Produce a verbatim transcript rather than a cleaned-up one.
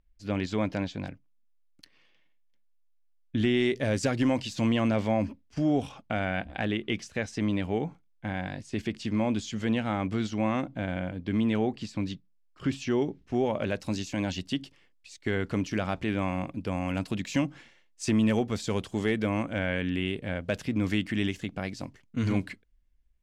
dans les eaux internationales. Les euh, arguments qui sont mis en avant pour euh, aller extraire ces minéraux, euh, c'est effectivement de subvenir à un besoin euh, de minéraux qui sont dits cruciaux pour la transition énergétique, puisque, comme tu l'as rappelé dans, dans l'introduction, ces minéraux peuvent se retrouver dans euh, les euh, batteries de nos véhicules électriques, par exemple. Mmh. Donc,